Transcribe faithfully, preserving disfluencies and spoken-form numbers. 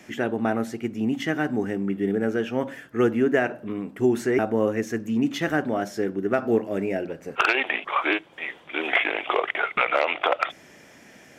بیشتر با مناسک دینی چقدر مهم میدونی؟ به نظر شما رادیو در توسعه مباحث دینی چقدر مؤثر بوده و قرآنی البته؟ خیلی خیلی نمیشه انکار کردن. هم